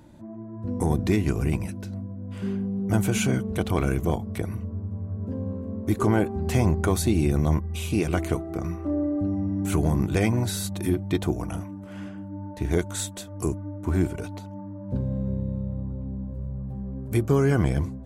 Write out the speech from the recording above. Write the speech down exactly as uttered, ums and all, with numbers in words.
Och det gör inget. Men försök att hålla dig vaken. Vi kommer tänka oss igenom hela kroppen. Från längst ut i tårna till högst upp på huvudet. Vi börjar med